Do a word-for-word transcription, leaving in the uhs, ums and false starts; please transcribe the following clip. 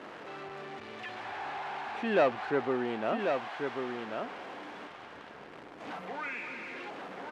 Club Crib Arena. Club Crib Arena.